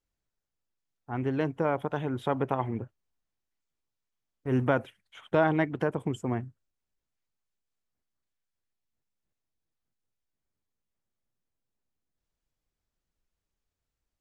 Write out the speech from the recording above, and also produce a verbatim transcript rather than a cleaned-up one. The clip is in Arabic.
عند اللي انت فاتح الشاب بتاعهم ده. البدر شفتها هناك ب تلاتة آلاف وخمسمية.